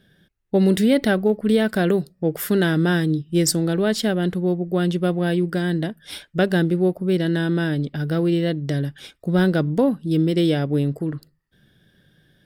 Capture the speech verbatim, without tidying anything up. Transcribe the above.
Omuntu yeetaaga okulya akalo okufuna amaanyi y'ensonga lwaki abantu b'obugwanjuba bwa Uganda bagambibwa okubeera n'amaanyi agawerera ddala kubanga bo y'emmere yaabwe enkulu.